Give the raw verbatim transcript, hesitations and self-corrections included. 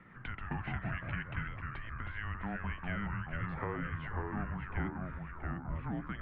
Should we get as deep as you would normally get, or get as high as you would normally get? Who's rolling